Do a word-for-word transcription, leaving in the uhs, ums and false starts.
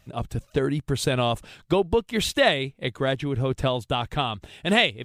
up to thirty percent off. Go book your stay at graduate hotels dot com. And hey, if